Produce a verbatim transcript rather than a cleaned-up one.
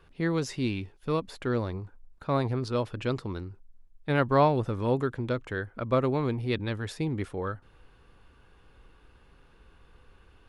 Here was he, Philip Sterling, calling himself a gentleman, in a brawl with a vulgar conductor about a woman he had never seen before.